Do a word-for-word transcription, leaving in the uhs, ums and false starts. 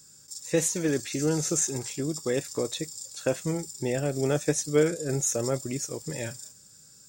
Festival appearances include Wave Gothic Treffen, Mera Luna Festival and Summer Breeze Open Air.